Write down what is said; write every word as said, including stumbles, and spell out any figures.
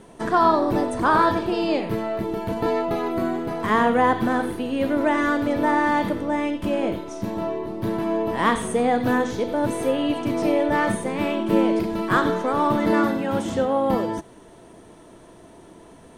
Cold, it's hard to hear. I wrap my fear around me like a blanket. I sailed my ship of safety till I sank it. I'm crawling on your shores.